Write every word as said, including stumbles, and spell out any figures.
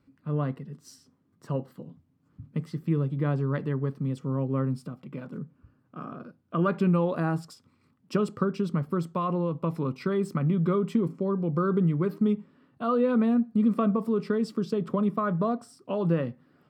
I like it. It's it's helpful. Makes you feel like you guys are right there with me as we're all learning stuff together. Uh, Electra Knoll asks, just purchased my first bottle of Buffalo Trace, my new go-to affordable bourbon. You with me? Hell yeah, man. You can find Buffalo Trace for, say, twenty-five bucks all day.